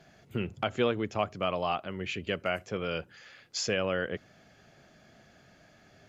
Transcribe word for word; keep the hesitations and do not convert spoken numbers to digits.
Hmm. I feel like we talked about a lot, and we should get back to the Sailor